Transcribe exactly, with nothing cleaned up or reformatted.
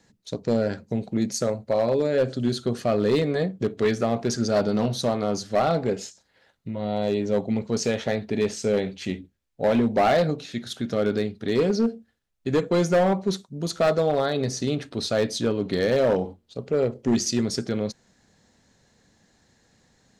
Só para concluir de São Paulo, é tudo isso que eu falei, né? Depois dá uma pesquisada não só nas vagas, mas alguma que você achar interessante, olha o bairro que fica o escritório da empresa e depois dá uma buscada online, assim, tipo sites de aluguel, só para por cima você ter noção.